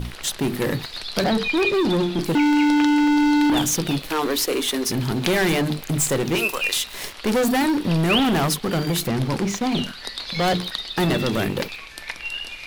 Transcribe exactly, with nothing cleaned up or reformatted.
speaker, but I certainly wish we could recipe conversations in Hungarian instead of English, because then no one else would understand what we say. But I never learned it.